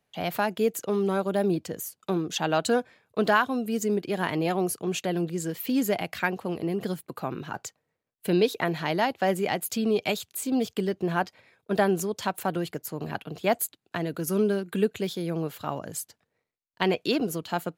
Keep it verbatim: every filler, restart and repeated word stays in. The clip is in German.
Schäfer geht's um Neurodermitis, um Charlotte und darum, wie sie mit ihrer Ernährungsumstellung diese fiese Erkrankung in den Griff bekommen hat. Für mich ein Highlight, weil sie als Teenie echt ziemlich gelitten hat und dann so tapfer durchgezogen hat und jetzt eine gesunde, glückliche junge Frau ist. Eine ebenso taffe